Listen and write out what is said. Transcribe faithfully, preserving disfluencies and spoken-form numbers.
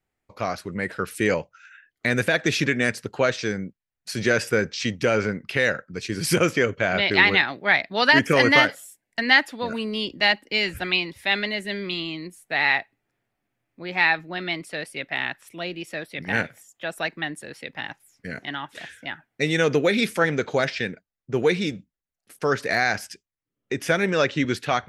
Holocaust would make her feel. And the fact that she didn't answer the question suggests that she doesn't care, that she's a sociopath. I know, right. Well, that's totally and that's fine. and that's what yeah. we need. That is, I mean, feminism means that we have women sociopaths, lady sociopaths, yeah. just like men sociopaths yeah. in office. Yeah. And you know, the way he framed the question, the way he first asked, it sounded to me like he was talking